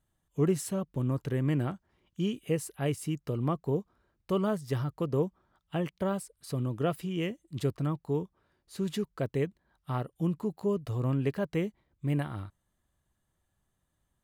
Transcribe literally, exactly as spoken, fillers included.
ᱳᱲᱤᱥᱥᱟ ᱯᱚᱱᱚᱛ ᱨᱮ ᱢᱮᱱᱟᱜ ᱤ ᱮᱥ ᱟᱭ ᱥᱤ ᱛᱟᱞᱢᱟ ᱠᱚ ᱛᱚᱞᱟᱥ ᱡᱟᱦᱟᱸ ᱠᱚᱫᱚ ᱟᱞᱴᱨᱟᱥᱚᱱᱚᱜᱨᱟᱯᱷᱤ ᱮ ᱡᱚᱛᱱᱟᱣ ᱠᱚ ᱥᱩᱡᱩᱠ ᱠᱟᱛᱮᱫ ᱟᱨ ᱩᱱᱠᱩ ᱠᱚ ᱫᱷᱚᱨᱚᱱ ᱞᱮᱠᱟᱛᱮ ᱢᱮᱱᱟᱜᱼᱟ ᱾